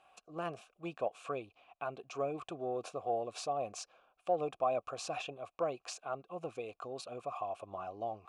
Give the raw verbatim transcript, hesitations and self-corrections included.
Length we got free and drove towards the Hall of Science, followed by a procession of brakes and other vehicles over half a mile long.